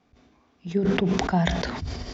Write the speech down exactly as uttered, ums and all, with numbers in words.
ютуб карт